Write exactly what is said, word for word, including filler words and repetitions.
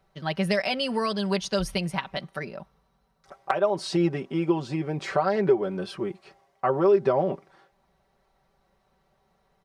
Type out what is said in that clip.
Like, is there any world in which those things happen for you? I don't see the Eagles even trying to win this week. I really don't.